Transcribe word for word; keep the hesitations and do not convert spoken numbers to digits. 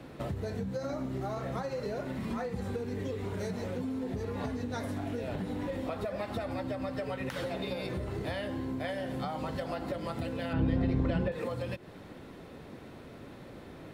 Dan juga uh, air ya, air is very good, very good, very very nice. Macam-macam, macam-macam ada dekat sini, eh, eh, uh, macam-macam makanan yang jadi kepada anda di luar sana.